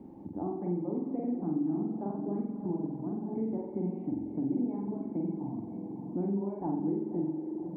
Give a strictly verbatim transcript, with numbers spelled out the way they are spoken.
It's offering low fares on non-stop flights to more than one hundred destinations from Minneapolis, Saint Paul. Learn more about routes and